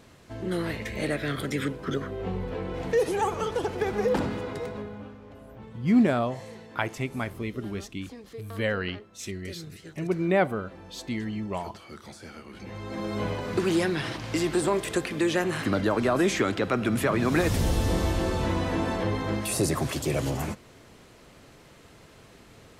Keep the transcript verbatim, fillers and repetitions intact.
Non, elle avait un rendez-vous de boulot. You know, I take my flavored whiskey very seriously and would never steer you wrong. William, j'ai besoin que tu t'occupes de Jeanne. Tu m'as bien regardé, je suis incapable de me faire une omelette. Tu sais, c'est compliqué l'amour.